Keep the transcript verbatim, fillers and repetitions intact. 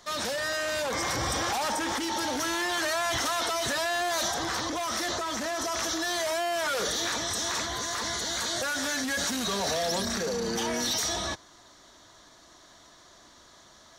Those hands. Austin, keep it weird. Hands, cross those hands. Well, get those hands up in the air. And then you're to the Hall of Fame.